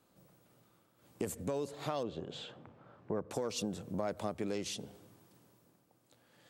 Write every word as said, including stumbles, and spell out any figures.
if both houses were apportioned by population.